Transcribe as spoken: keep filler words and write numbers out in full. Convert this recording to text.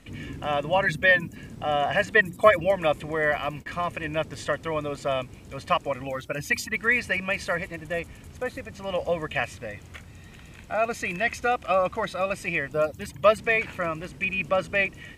Uh, the water's been uh, has been quite warm enough to where I'm confident enough to start throwing those um, those topwater lures. But at sixty degrees, they might start hitting it today, especially if it's a little overcast today. Uh, let's see. Next up, uh, of course, uh, let's see here. The this buzzbait from this B D Buzzbait